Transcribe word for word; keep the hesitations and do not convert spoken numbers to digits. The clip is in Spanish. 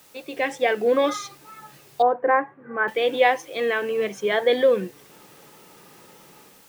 políticas y algunas otras materias en la Universidad de Lund.